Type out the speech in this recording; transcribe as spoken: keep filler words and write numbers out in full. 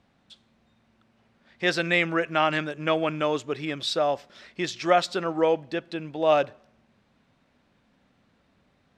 He has a name written on him that no one knows but he himself. He is dressed in a robe dipped in blood.